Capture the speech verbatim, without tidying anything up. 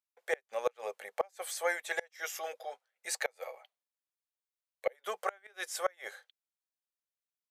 опять наложила припасов в свою телячью сумку и сказала: «Пойду проведать своих».